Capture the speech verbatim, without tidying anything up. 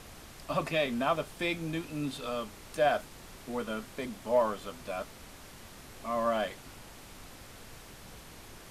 Okay, now the Fig Newtons of death, or the Fig Bars of death. Alright.